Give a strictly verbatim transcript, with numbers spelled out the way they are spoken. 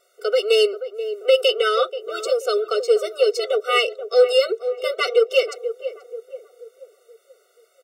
có bệnh nền. Bên cạnh đó, môi trường sống có chứa rất nhiều chất độc hại, ô nhiễm, càng tạo điều kiện